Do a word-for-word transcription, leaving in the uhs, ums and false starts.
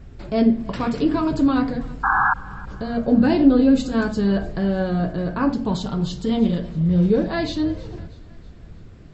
En aparte ingangen te maken. Uh, om beide milieustraten uh, uh, aan te passen aan de strengere milieueisen.